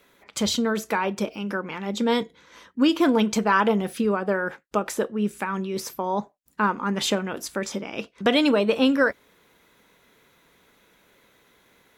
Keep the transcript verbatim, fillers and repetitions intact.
Practitioner's Guide to Anger Management. We can link to that and a few other books that we've found useful um, on the show notes for today. But anyway, the anger